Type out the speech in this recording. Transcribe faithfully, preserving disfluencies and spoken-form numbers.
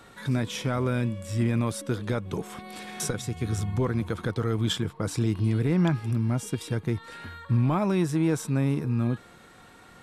начала девяностых годов. Со всяких сборников, которые вышли в последнее время, масса всякой малоизвестной, но